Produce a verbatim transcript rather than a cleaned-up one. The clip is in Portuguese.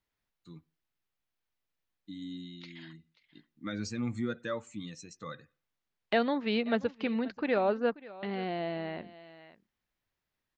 Tu. E... e- Mas você não viu até o fim essa história. Eu não vi, mas eu fiquei muito curiosa. é,